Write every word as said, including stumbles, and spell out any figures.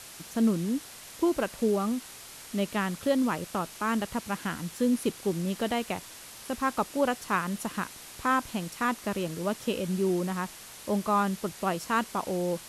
สนุนผู้ประท้วงในการเคลื่อนไหวต่อต้านรัฐประหารซึ่งสิบกลุ่มนี้ก็ได้แก่สภากอบกู้รัฐฉานสหภาพแห่งชาติกะเหรี่ยงหรือว่า เค เอ็น ยู นะคะองค์กรปลดปล่อยชาติปาโอ